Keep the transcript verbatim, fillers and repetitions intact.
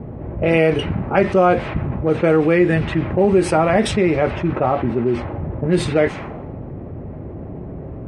And I thought, what better way than to pull this out. I actually have two copies of this, and this is actually